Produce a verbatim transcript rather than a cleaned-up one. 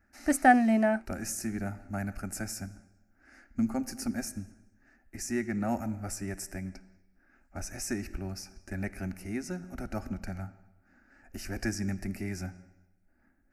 Bis dann, Lena. Da ist sie wieder, meine Prinzessin. Nun kommt sie zum Essen. Ich sehe genau an, was sie jetzt denkt. Was esse ich bloß? Den leckeren Käse oder doch Nutella? Ich wette, sie nimmt den Käse.